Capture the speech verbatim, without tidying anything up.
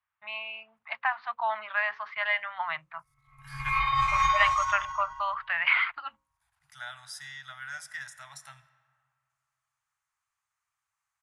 Mi, estas son como mis redes sociales en un momento. Para encontrarme con todos ustedes. Claro, sí, la verdad es que está bastante...